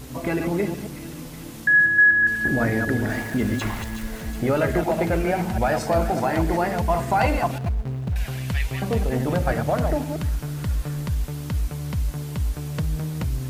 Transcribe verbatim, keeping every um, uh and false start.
अब क्या लिखोगे? वाई इंटू वाई, ये लीजिए, ये वाला टू कॉपी कर लिया, वाई स्क्वायर को वाई इंटू वाई, और फाइव इंटू में फाइव अपॉन टू।